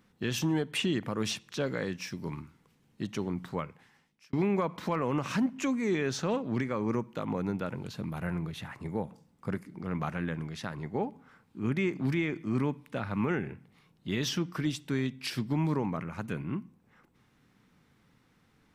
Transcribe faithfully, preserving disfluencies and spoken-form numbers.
예수님의 피, 바로 십자가의 죽음, 이쪽은 부활. 죽음과 부활 어느 한쪽에 의해서 우리가 의롭다함을 얻는다는 것을 말하는 것이 아니고, 그걸 말하려는 것이 아니고, 우리, 우리의 의롭다함을 예수 그리스도의 죽음으로 말을 하든,